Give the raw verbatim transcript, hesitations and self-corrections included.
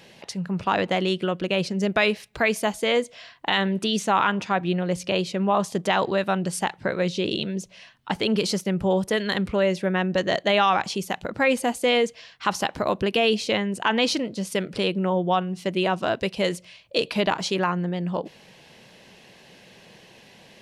and comply with their legal obligations in both processes, um, D S A R and tribunal litigation, whilst they're dealt with under separate regimes. I think it's just important that employers remember that they are actually separate processes, have separate obligations, and they shouldn't just simply ignore one for the other, because it could actually land them in hot